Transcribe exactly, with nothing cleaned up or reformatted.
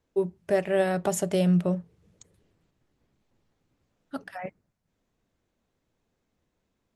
per eh, passatempo? Ok.